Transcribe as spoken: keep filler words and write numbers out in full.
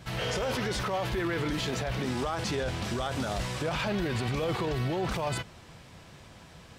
South Africa's craft beer revolution is happening right here, right now. There are hundreds of local, world-class